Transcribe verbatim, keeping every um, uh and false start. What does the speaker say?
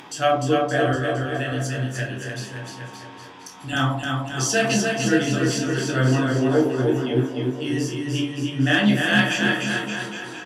tub look better than its independent. Now, now, the second security that I want to go over with you is the manufacturing